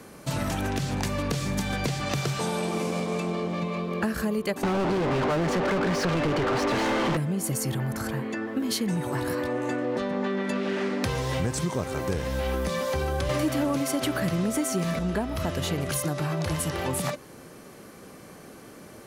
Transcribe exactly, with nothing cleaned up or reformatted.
ახალი ტექნოლოგიები ყველაზე პროგრესული დედიკოსთვის და მიზეზი რომ უთხრა მე შენ მიყვარხარ მეც მიყვარხარ დე თითოეული საჩუქარი მიზეზია რომ გამოხატო შენი გრძნობა ამ გაზაფხულზე